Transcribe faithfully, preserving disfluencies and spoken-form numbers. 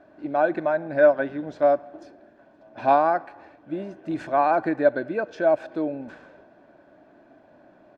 Im Allgemeinen, Herr Regierungsrat Haag, wie die Frage der Bewirtschaftung